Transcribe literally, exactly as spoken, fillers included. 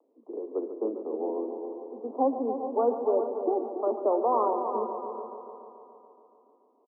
But it's been so long. Because he was with kids for so long,